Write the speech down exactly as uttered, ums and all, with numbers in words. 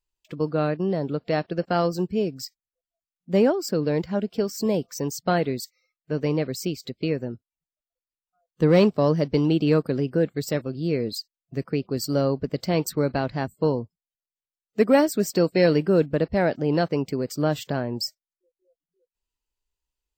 vegetable garden and looked after the fowls and pigs. They also learned how to kill snakes and spiders, though they never ceased to fear them. The rainfall had been mediocrely good for several years. The creek was low, but the tanks were about half full. The grass was still fairly good, but apparently nothing to its lush times.